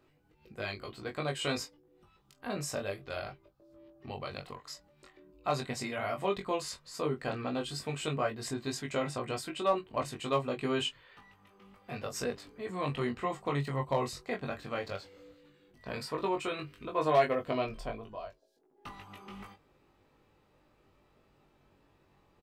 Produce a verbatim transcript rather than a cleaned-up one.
Then go to the connections and select the mobile networks. As you can see here I have verticals, so you can manage this function by the utility switcher, so just switch it on or switch it off like you wish. And that's it. If you want to improve quality of your calls, keep it activated. Thanks for watching, leave us a like or a comment, and goodbye.